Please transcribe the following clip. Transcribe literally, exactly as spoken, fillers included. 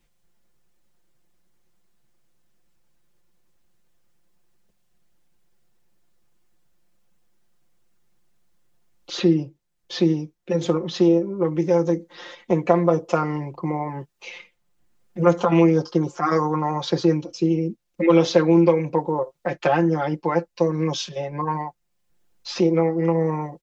Sí, sí, pienso, sí, los vídeos de, en Canva están como, no están muy optimizados, no se siente así, como los segundos un poco extraños ahí puestos, no sé, no, sí, no, no.